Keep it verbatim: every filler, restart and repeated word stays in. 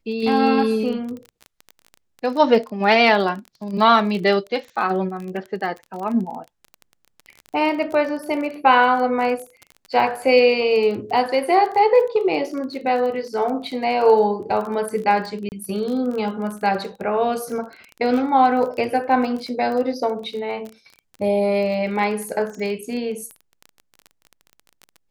Ah, E sim. eu vou ver com ela o nome, daí eu te falo o nome da cidade que ela mora. É, depois você me fala, mas já que você, às vezes é até daqui mesmo de Belo Horizonte, né? Ou alguma cidade vizinha, alguma cidade próxima. Eu não moro exatamente em Belo Horizonte, né? É, mas às vezes